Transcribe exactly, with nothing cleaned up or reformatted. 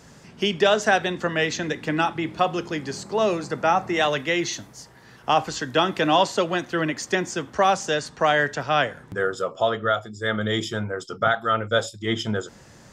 He does have information that cannot be publicly disclosed about the allegations. Officer Duncan also went through an extensive process prior to hire. There's a polygraph examination, there's the background investigation, there's